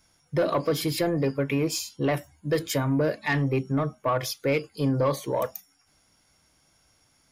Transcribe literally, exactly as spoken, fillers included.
The opposition deputies left the chamber and did not participate in those votes.